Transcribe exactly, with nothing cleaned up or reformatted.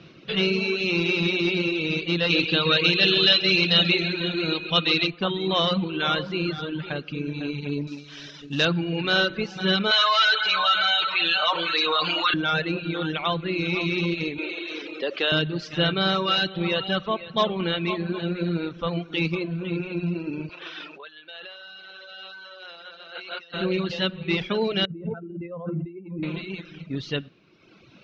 إليك وإلى الذين من قبلك الله العزيز الحكيم له ما في السماوات وما في الأرض وهو العلي العظيم تكاد السماوات يتفطرن من فوقهن والملائكة يسبحون بحمد ربهم يسبحون